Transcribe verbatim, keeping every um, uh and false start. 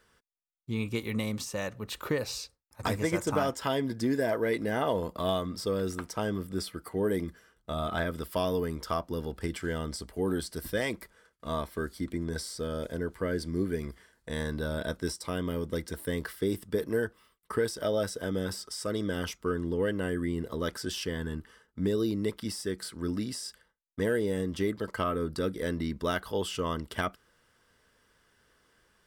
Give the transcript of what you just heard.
you can get your name said, which Chris, I think, I think it's time. about time to do that right now. Um, so as the time of this recording, uh, I have the following top-level Patreon supporters to thank uh, for keeping this uh, enterprise moving. And uh, at this time, I would like to thank Faith Bittner, Chris L S M S, Sonny Mashburn, Laura Nyreen, Alexis Shannon, Millie, Nikki Six, Release, Marianne, Jade Mercado, Doug Endy, Black Hole Sean, Cap...